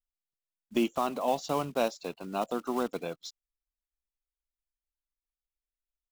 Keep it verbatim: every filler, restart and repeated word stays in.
The fund also invested in other derivatives.